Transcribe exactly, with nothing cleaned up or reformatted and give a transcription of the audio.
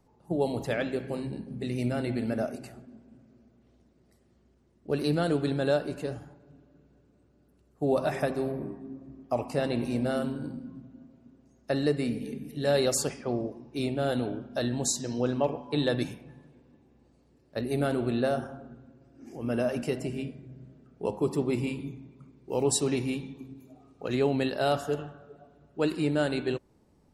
هو متعلق بالإيمان بالملائكة، والإيمان بالملائكة هو أحد أركان الإيمان الذي لا يصح إيمان المسلم والمرء إلا به. الإيمان بالله وملائكته وكتبه ورسله واليوم الآخر والإيمان بالقدر